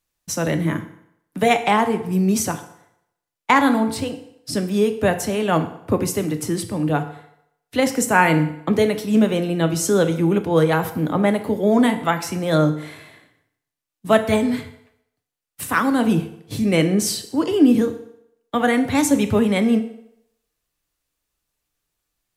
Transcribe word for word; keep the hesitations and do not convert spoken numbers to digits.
sådan her. Hvad er det, vi misser? Er der nogle ting, som vi ikke bør tale om på bestemte tidspunkter? Flæskestegen, om den er klimavenlig, når vi sidder ved julebordet i aften, og man er coronavaccineret. Hvordan favner vi hinandens uenighed? Og hvordan passer vi på hinanden